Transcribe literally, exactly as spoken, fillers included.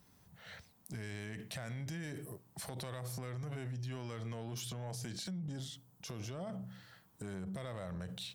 e, kendi fotoğraflarını ve videolarını oluşturması için bir çocuğa e, para vermek